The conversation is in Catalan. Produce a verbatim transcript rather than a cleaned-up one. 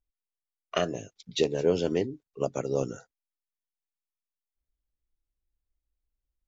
Anna generosament la perdona.